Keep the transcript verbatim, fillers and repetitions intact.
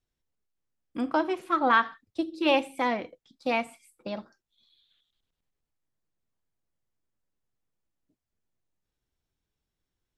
Nunca ouvi falar. O que que é essa, o que que é essa estrela?